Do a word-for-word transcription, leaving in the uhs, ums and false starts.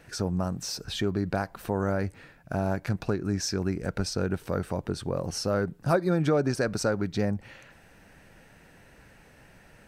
or months, she'll be back for a uh, completely silly episode of Fofop as well. So hope you enjoyed this episode with Jen.